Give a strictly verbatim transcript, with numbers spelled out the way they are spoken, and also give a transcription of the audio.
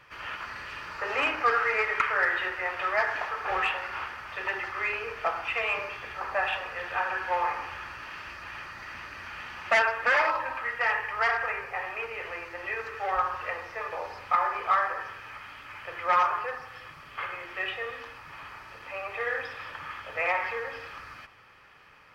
The need for creative courage is in direct proportion to the degree of change the profession is undergoing. But those who present directly and immediately the new forms and symbols are the artists, the dramatists, the musicians, the painters, the dancers,